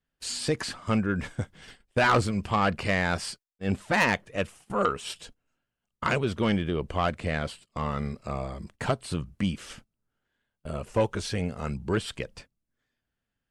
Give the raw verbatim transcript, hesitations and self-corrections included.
six hundred thousand podcasts. In fact, at first, I was going to do a podcast on um, cuts of beef, uh, focusing on brisket.